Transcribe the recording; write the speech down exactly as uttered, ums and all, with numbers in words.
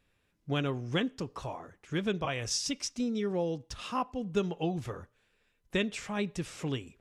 when a rental car driven by a sixteen-year-old toppled them over, then tried to flee.